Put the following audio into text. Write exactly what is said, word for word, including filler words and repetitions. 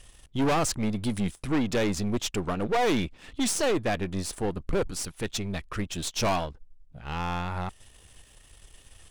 You ask me to give you three days in which to run away. You say that it is for the purpose of fetching that creature's child. Ah.